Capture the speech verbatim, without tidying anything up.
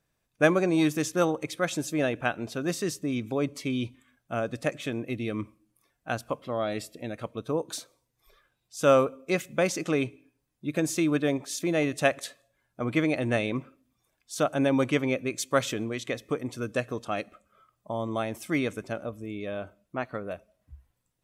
Then we're going to use this little expressions V N A pattern. So this is the void T uh, detection idiom as popularized in a couple of talks. So if basically you can see we're doing S V N A detect and we're giving it a name, so, and then we're giving it the expression which gets put into the decal type on line three of the, of the uh, macro there.